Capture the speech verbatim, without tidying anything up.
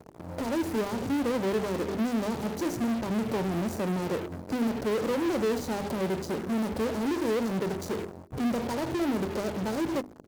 கடைசியா ஹீரோ வருவாரு, நீங்க அட்ஜஸ்ட்மெண்ட் பண்ணிக்கோங்கன்னு சொன்னாரு. எனக்கு ரொம்பவே ஷாக் ஆயிடுச்சு. எனக்கு அழுகையே வந்துடுச்சு. இந்த படத்துல நடிக்க வாய்ப்பு